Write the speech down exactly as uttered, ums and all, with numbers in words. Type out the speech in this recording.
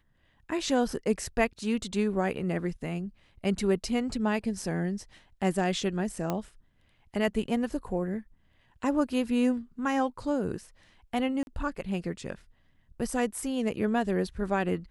I shall expect you to do right in everything, and to attend to my concerns as I should myself, and at the end of the quarter I will give you my old clothes and a new pocket handkerchief, besides seeing that your mother is provided